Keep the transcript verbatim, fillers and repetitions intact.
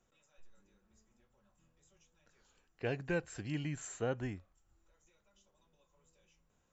когда цвели сады